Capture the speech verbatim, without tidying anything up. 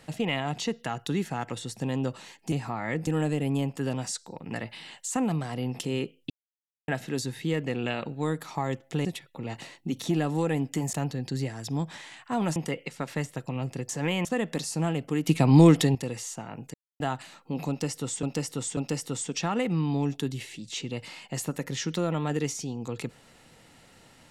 Alla fine ha accettato di farlo sostenendo DeHart di non avere niente da nascondere. Sanna Marin, che la filosofia del work hard play, cioè quella di chi lavora intenso tanto entusiasmo, ha una e fa festa con attrezzamento, storia personale e politica molto interessante. Da un contesto, un contesto, un contesto sociale molto difficile. È stata cresciuta da una madre single che